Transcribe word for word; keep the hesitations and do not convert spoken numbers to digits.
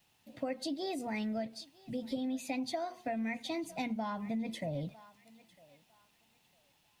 The Portuguese language became essential for merchants involved in the trade.